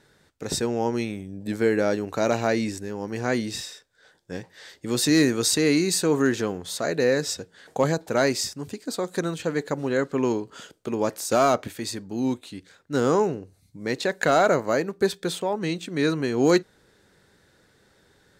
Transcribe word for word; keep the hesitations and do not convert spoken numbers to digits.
para ser um homem de verdade, um cara raiz, né? Um homem raiz, né? E você, você aí, seu virgão, sai dessa, corre atrás, não fica só querendo chavecar a mulher pelo, pelo WhatsApp, Facebook, não, mete a cara, vai no pessoalmente mesmo, oi.